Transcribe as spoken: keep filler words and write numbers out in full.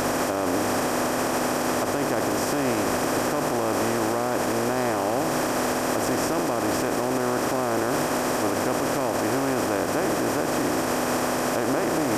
Um, I think I can see a couple of you right now. I see somebody sitting on their recliner with a cup of coffee. Who is that? David, is that you? It may be.